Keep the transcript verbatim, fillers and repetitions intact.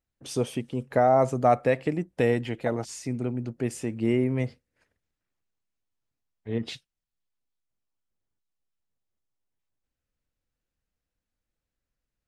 A pessoa fica em casa, dá até aquele tédio, aquela síndrome do P C gamer. A gente,